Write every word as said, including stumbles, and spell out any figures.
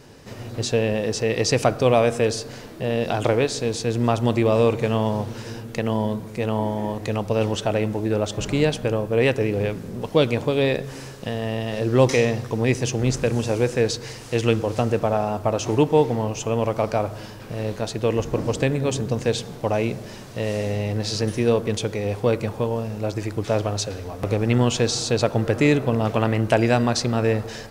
Ese, ese, ese factor a veces eh, al revés es, es más motivador que no, que, no, que, no, que no poder buscar ahí un poquito las cosquillas, pero, pero ya te digo, juegue quien juegue, eh, el bloque, como dice su míster muchas veces, es lo importante para, para su grupo, como solemos recalcar eh, casi todos los cuerpos técnicos, entonces por ahí, eh, en ese sentido, pienso que juegue quien juegue, las dificultades van a ser igual. Lo que venimos es, es a competir con la, con la mentalidad máxima de,